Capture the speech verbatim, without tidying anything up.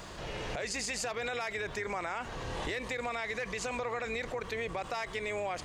I C C ಸಭೆಯಲ್ಲಿ ಆಗಿದೆ ತೀರ್ಮಾನ. ಏನು ತೀರ್ಮಾನ ಆಗಿದೆ? ಡಿಸೆಂಬರ್ ಒಳಗಡೆ ನೀರು ಕೊಡ್ತೀವಿ, ಭತ್ತ ಹಾಕಿ ನೀವು ಅಷ್ಟೇ